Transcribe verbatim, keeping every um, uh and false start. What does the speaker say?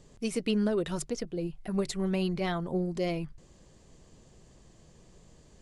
These had been lowered hospitably and were to remain down all day.